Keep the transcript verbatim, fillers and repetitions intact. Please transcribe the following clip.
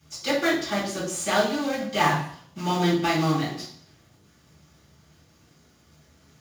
It's different types of cellular death moment by moment.